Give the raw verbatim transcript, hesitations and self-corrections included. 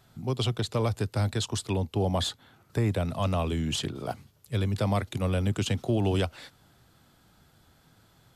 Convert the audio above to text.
Voitaisiin oikeastaan lähteä tähän keskusteluun, Tuomas, teidän analyysillä. Eli mitä markkinoille nykyisin kuuluu. Ja